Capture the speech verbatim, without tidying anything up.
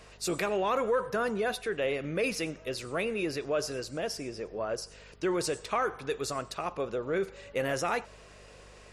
So got a lot of work done yesterday. Amazing, as rainy as it was and as messy as it was, there was a tarp that was on top of the roof. And as I